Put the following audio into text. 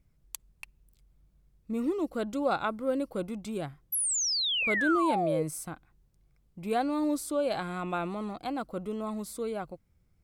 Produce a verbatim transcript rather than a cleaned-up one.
Mihunu kwadu a abere ne kwadu dua. Kwadu no yɛ mmiɛnsa. Dua no ahosuo yɛ ahabanmono ɛna kwadu no ahosuo yɛ akɔkɔɔ.